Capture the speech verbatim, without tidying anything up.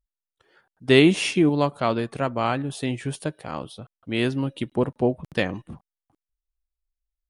Deixe o local de trabalho sem justa causa, mesmo que por pouco tempo.